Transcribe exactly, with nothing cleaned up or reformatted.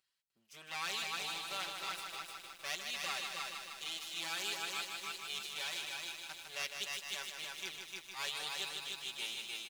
जुलाई दो हज़ार दस पहली बार एशियाई एशियाई एथलेटिक्स चैंपियनशिप आयोजित की गई।